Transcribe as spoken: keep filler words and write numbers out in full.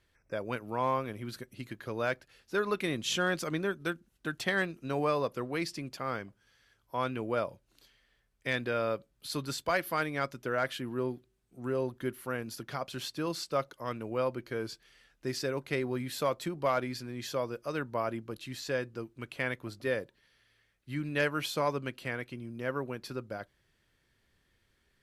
that went wrong and he was he could collect. So they're looking at insurance. I mean, they're they're they're tearing Noel up. They're wasting time on Noel. And uh, so despite finding out that they're actually real real good friends, the cops are still stuck on Noel because they said, okay, well, you saw two bodies and then you saw the other body, but you said the mechanic was dead. You never saw the mechanic and you never went to the back.